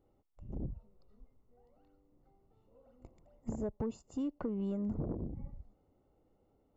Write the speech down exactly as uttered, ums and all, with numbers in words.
запусти квин